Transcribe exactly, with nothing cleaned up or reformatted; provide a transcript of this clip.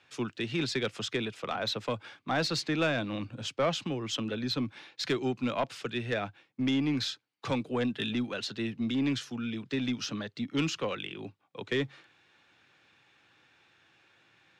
Det er helt sikkert forskelligt for dig. Så for mig så stiller jeg nogle spørgsmål, som der ligesom skal åbne op for det her meningskongruente liv, altså det meningsfulde liv, det liv, som at de ønsker at leve. Okay?